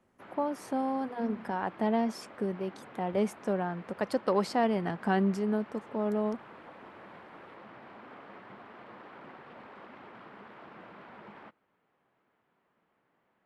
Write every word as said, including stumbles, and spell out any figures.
こそ、なんか新しくできたレストランとか、ちょっとおしゃれな感じのところ。